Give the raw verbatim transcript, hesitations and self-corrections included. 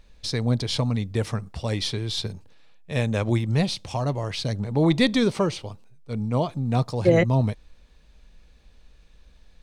So they went to so many different places, and and uh, we missed part of our segment. But we did do the first one, the Knucklehead yeah. moment.